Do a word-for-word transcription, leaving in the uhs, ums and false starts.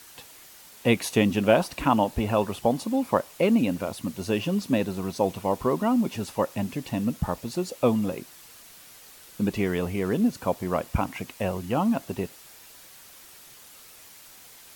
Exchange Invest cannot be held responsible for any investment decisions made as a result of our programme, which is for entertainment purposes only. The material herein is copyright Patrick L. Young at the date